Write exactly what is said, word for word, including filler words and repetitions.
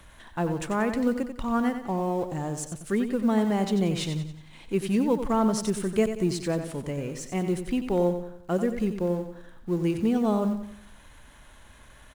I will try to look upon it all as a freak of my imagination, if you will promise to forget these dreadful days, and if people, other people, will leave me alone,